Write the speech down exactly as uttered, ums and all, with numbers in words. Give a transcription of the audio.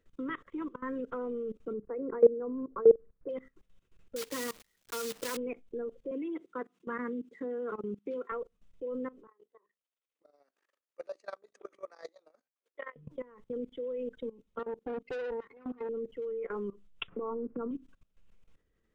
ម៉ាក់ខ្ញុំបានអឺសំពេញឲ្យខ្ញុំឲ្យផ្ទះគឺថាអឺប្រាំអ្នកនៅផ្ទះនេះគាត់បានធ្វើអឺ fill out form នឹងបានចាបាទប៉ុន្តែឆ្នាំនេះធ្វើខ្លួនឯងណាចាចាខ្ញុំជួយជួយអឺធ្វើខ្ញុំហើយខ្ញុំជួយអឺបងខ្ញុំ